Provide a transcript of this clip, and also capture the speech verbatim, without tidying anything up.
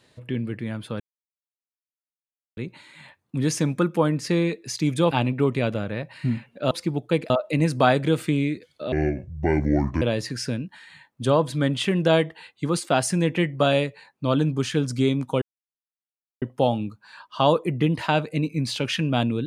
in between, I'm sorry. मुझे simple point से Steve job anecdote याद आ रहा है. hmm. उसकी बुक का in his biography by Walter Isaacson, Jobs mentioned that he was fascinated by Nolan Bushnell's game called Pong, how it didn't have any instruction manual.